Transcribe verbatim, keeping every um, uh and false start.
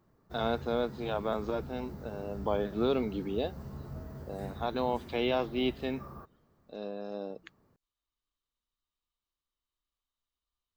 Evet, evet, ya ben zaten e, bayılıyorum Gibi'ye. E, hani o Feyyaz Yiğit'in e,